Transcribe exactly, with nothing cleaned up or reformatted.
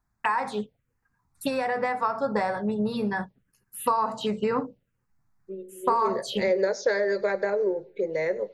que era devoto dela. Menina, forte, viu? Menina, forte. É Nossa Senhora do Guadalupe, né? No